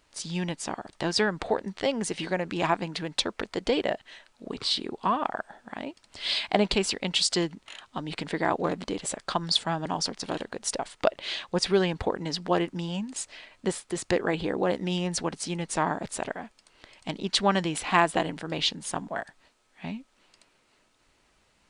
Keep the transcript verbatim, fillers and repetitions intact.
units are. Those are important things if you're going to be having to interpret the data, which you are, right? And in case you're interested, um, you can figure out where the data set comes from and all sorts of other good stuff. But what's really important is what it means, this, this bit right here, what it means, what its units are, et cetera. And each one of these has that information somewhere, right?